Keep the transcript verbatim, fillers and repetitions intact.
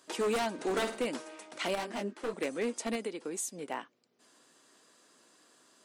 교양, 오락 등 다양한 프로그램을 전해드리고 있습니다.